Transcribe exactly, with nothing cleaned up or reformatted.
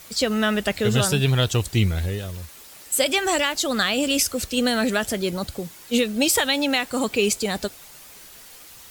Čo my máme také už len... sedem hráčov v tíme, hej, ale... sedem hráčov na ihrisku, v tíme máš dvadsaťjednotku. Čiže my sa meníme ako hokejisti na to.